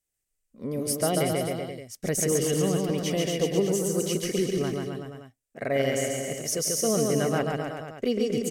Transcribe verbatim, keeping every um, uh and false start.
«Не устали?» — спросил жену, отмечая, что голос звучит хрипло. «Рэс, это все сон виноват. Привидится